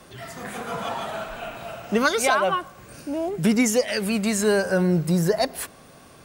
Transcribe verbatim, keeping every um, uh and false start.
Nee, was ist ja, da? Wie diese, wie diese, ähm, diese App